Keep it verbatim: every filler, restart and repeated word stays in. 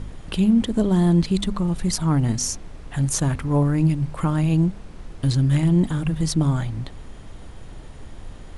came to the land, he took off his harness and sat roaring and crying as a man out of his mind.